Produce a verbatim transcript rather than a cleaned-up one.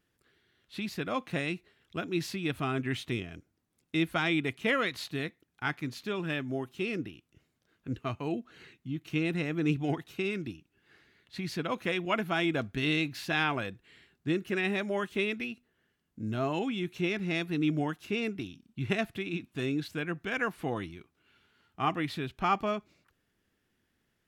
She said, okay, let me see if I understand. If I eat a carrot stick, I can still have more candy. No, you can't have any more candy. She said, okay, what if I eat a big salad? Then can I have more candy? No, you can't have any more candy. You have to eat things that are better for you. Aubrey says, Papa,